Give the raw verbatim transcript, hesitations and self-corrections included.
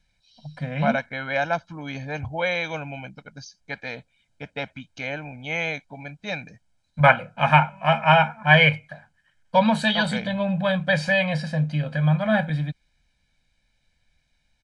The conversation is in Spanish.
Ok. para que veas la fluidez del juego en el momento que te, que te, que te pique el muñeco, ¿me entiendes? Vale, ajá, a, a, a esta. ¿Cómo sé yo Ok, si tengo un buen P C en ese sentido? Te mando las especificaciones.